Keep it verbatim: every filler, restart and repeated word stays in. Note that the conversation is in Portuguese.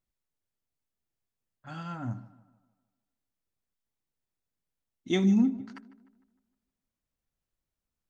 Ah, eu nunca.